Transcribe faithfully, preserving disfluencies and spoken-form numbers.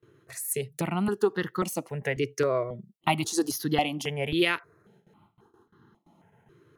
Sì. Tornando al tuo percorso, appunto, hai detto hai deciso di studiare ingegneria.